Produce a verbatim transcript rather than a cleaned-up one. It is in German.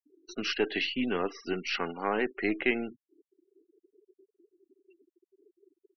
Die größten Städte Chinas sind Shanghai, Peking,